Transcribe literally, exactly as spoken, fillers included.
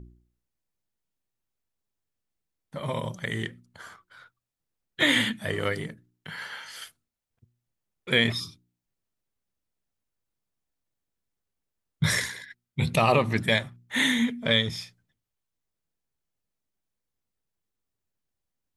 اه هي. ايوه هي. ماشي. التعرف بتاعي. ماشي.